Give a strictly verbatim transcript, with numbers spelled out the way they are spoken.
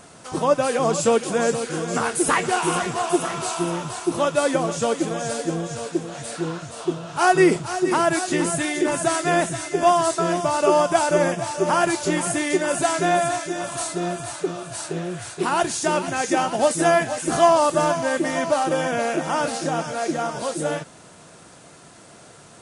خدایا شکرت من سگم، خدایا شکرت علی. هر کی سینه زنه با من برادره، هر کی سینه زنه. هر شب نگم حسین خوابم نمیبره، هر شب نگم حسین.